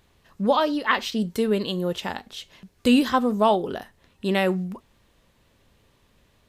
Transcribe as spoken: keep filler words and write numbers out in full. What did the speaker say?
What are you actually doing in your church? Do you have a role? You know,